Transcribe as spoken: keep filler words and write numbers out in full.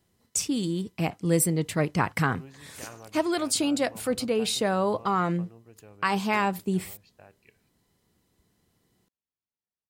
T at liz in detroit dot com. Have a little change up for today's show. Um, I have the